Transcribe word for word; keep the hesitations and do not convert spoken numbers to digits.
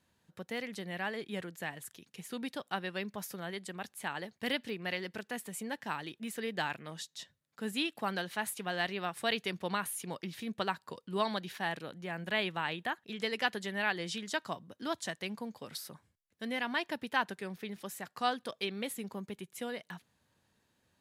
potere il generale Jaruzelski, che subito aveva imposto una legge marziale per reprimere le proteste sindacali di Solidarność. Così, quando al festival arriva fuori tempo massimo il film polacco L'uomo di ferro di Andrzej Wajda, il delegato generale Gilles Jacob lo accetta in concorso. Non era mai capitato che un film fosse accolto e messo in competizione a